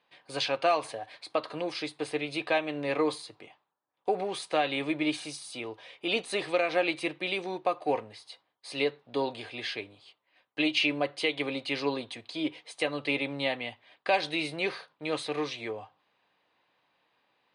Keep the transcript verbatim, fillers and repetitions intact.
Зашатался, споткнувшись посреди каменной россыпи. Оба устали и выбились из сил, и лица их выражали терпеливую покорность, след долгих лишений. Плечи им оттягивали тяжелые тюки, стянутые ремнями. Каждый из них нес ружье.